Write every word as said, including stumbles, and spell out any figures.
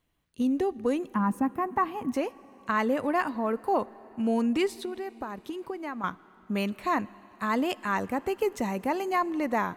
ᱤᱧ ᱫᱚ ᱵᱟᱹᱧ ᱟᱸᱥ ᱟᱠᱟᱱ ᱛᱟᱦᱮᱸᱜ ᱡᱮ ᱟᱞᱮ ᱚᱲᱟᱜ ᱦᱚᱲ ᱠᱚ ᱢᱚᱱᱫᱤᱨ ᱥᱩᱨ ᱨᱮ ᱯᱟᱨᱠᱤᱝ ᱠᱚ ᱧᱟᱢᱟ, ᱢᱮᱱᱠᱷᱟᱱ ᱟᱞᱮ ᱟᱞᱜᱟ ᱛᱮᱜᱮ ᱡᱟᱭᱜᱟ ᱞᱮ ᱧᱟᱢ ᱞᱮᱫᱟ ᱾